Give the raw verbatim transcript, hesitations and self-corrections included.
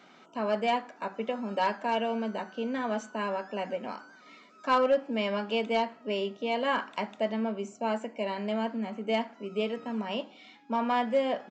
තව දෙයක් අපිට හොඳාකාරවම දකින්න අවස්ථාවක් ලැබෙනවා. කවුරුත් මේ වගේ දෙයක් වෙයි කියලා ඇත්තටම විශ්වාස කරන්නවත් නැති දෙයක් විදියට තමයි මම අද